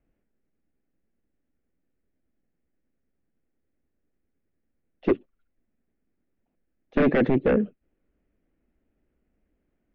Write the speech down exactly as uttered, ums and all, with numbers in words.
ठीक ठीक है ठीक है।